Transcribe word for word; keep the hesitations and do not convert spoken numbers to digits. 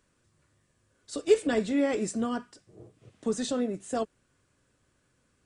So if Nigeria is not positioning itself